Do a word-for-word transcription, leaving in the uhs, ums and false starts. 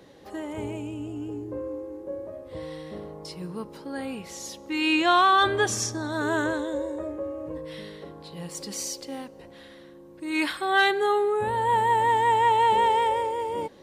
To a place beyond the sun, just a step behind the rain.